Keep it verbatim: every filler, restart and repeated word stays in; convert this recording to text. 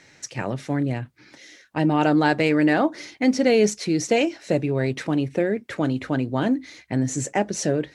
California. I'm Autumn Labbé-Renaud, and today is Tuesday, February twenty-third, twenty twenty-one, and this is episode